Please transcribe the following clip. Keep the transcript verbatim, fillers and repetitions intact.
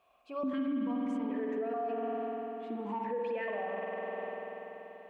She will have her books and her drawing. She will have her piano.